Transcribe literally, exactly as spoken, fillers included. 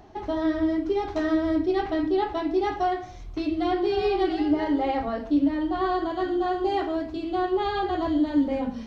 Lapin, petit lapin, petit lapin, petit lapin, petit lapin. Tila la la la l'air, tila la la la la l'air, tila la la la la l'air.